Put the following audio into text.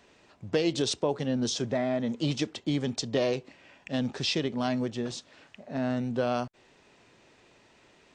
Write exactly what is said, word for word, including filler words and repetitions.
Beige is spoken in the Sudan and Egypt even today, and Cushitic languages. And uh,